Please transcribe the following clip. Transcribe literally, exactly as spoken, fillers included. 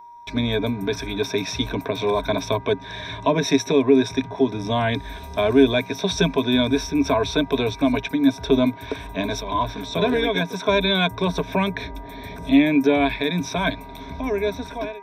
many of them, basically just A C compressor, all that kind of stuff. But obviously it's still a really sleek, cool design. I really like it. So simple. You know, these things are simple. There's not much maintenance to them, and it's awesome. So there we go, guys. Let's go ahead and uh, close the front and uh, head inside. All right, guys. Let's go ahead.